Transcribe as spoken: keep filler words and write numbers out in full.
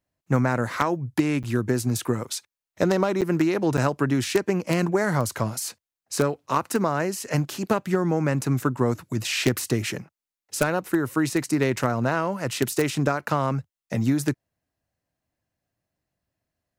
no matter how big your business grows. And they might even be able to help reduce shipping and warehouse costs. So optimize and keep up your momentum for growth with ShipStation. Sign up for your free sixty-day trial now at ShipStation dot com and use the